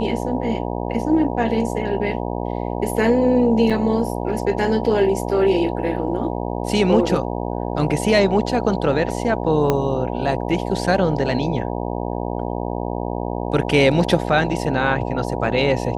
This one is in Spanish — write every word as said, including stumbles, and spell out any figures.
Y eso me, eso me parece, al ver, están, digamos, respetando toda la historia, yo creo, ¿no? Sí, Por, mucho. Aunque sí hay mucha controversia por la actriz que usaron de la niña. Porque muchos fans dicen, ah, es que no se parece, es